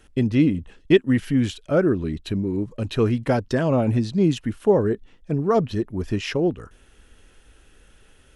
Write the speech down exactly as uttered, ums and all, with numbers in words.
Indeed, it refused utterly to move until he got down on his knees before it and rubbed it with his shoulder.